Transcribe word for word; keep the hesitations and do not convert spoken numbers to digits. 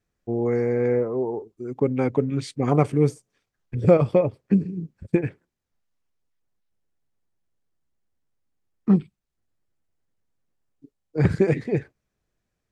وكنا كنا مش معانا فلوس.